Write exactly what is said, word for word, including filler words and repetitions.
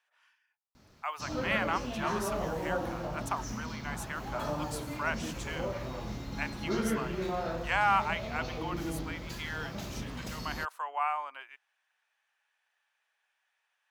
I was like, man, I'm jealous of your haircut. That's a really nice haircut. It looks fresh, too. And he was like, yeah, I, I've been going to this lady here, and she's been doing my hair for a while, and it,